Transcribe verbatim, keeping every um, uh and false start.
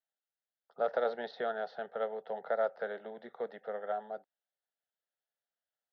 La trasmissione ha sempre avuto un carattere ludico di programma